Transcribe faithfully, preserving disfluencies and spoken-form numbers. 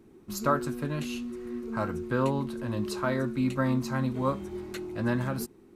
start to finish, how to build an entire bee brain tiny whoop, and then how to